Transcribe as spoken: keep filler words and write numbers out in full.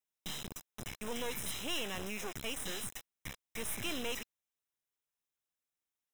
You will notice hair in unusual places. Your skin may be